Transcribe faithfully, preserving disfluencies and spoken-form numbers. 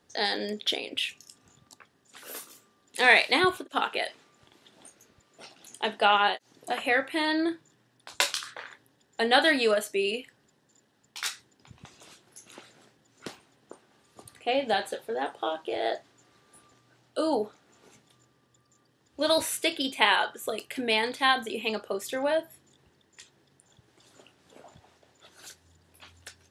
and change. Alright, now for the pocket. I've got a hairpin, another U S B. Okay, that's it for that pocket. Ooh. Little sticky tabs, like command tabs that you hang a poster with.